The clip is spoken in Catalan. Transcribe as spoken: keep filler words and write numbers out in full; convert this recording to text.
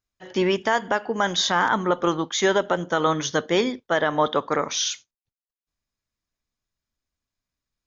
L'activitat va començar amb la producció de pantalons de pell per a motocròs.